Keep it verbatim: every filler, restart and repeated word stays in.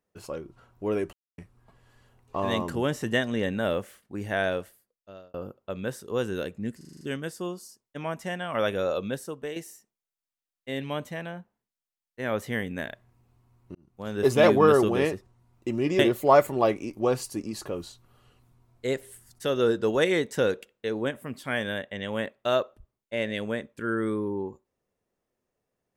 It's like, what are they playing? Um, and then coincidentally enough, we have uh, a missile. What is it, like nuclear missiles in Montana, or like a, a missile base in Montana? Yeah, I was hearing that. One of the is that where it went? Bases. Immediately, it fly from like west to east coast. If so, the the way it took, it went from China and it went up and it went through